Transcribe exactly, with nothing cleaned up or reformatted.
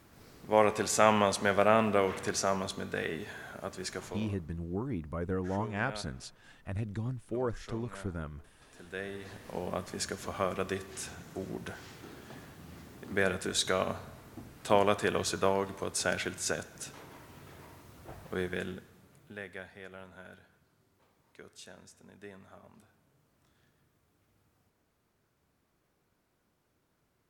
vara tillsammans med varandra och tillsammans med dig, att vi ska få. He had been worried by their long absence and had gone forth to look for them. Till dig och att vi ska få höra ditt ord. Jag ber att du ska tala till oss idag på ett särskilt sätt. Och vi vill lägga hela den här gudstjänsten i din hand.